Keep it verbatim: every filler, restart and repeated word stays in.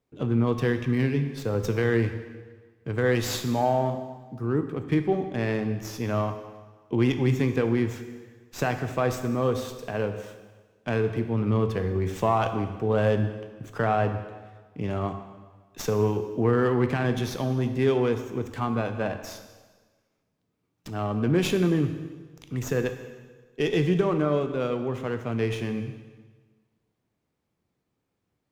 of the military community. So it's a very, a very small group of people, and you know, we we think that we've sacrificed the most out of out of the people in the military. We've fought, we've bled, we've cried, you know. So we're we kind of just only deal with with combat vets. Um, the mission, I mean, he said, if you don't know, the Warfighter Foundation